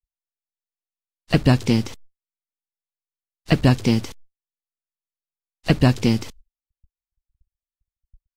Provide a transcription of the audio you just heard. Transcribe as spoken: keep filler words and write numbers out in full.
abducted, abducted, abducted.